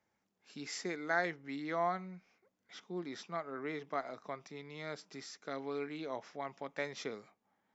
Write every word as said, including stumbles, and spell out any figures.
he said life beyond school is not a race but a continuous discovery of one potential